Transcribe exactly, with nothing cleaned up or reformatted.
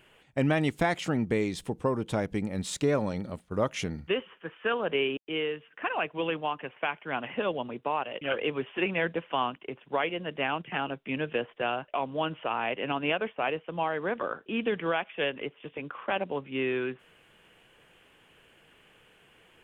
and manufacturing bays for prototyping and scaling of production. This facility is kind of like Willy Wonka's factory on a hill when we bought it. You know, it was sitting there defunct. It's right in the downtown of Buena Vista on one side, and on the other side is the Maury River. Either direction, it's just incredible views.